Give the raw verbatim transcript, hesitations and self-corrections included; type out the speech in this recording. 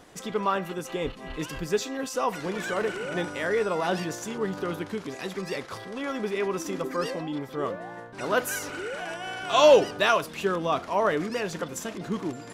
keep in mind for this game is to position yourself when you start it in an area that allows you to see where he throws the cuckoos. As you can see, I clearly was able to see the first one being thrown. Now let's... Oh, that was pure luck. All right, we managed to grab the second cuckoo